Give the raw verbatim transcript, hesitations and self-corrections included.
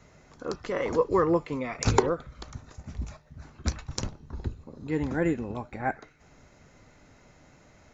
Okay, what we're looking at here, what we're getting ready to look at,